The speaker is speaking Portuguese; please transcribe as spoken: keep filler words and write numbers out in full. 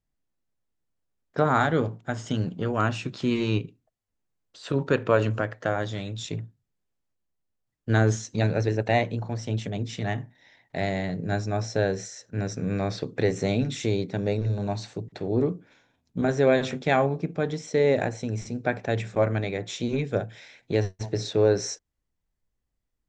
Claro, assim, eu acho que super pode impactar a gente nas, e às vezes até inconscientemente, né? É, nas nossas, nas- no nosso presente e também no nosso futuro. Mas eu acho que é algo que pode ser, assim, se impactar de forma negativa e as pessoas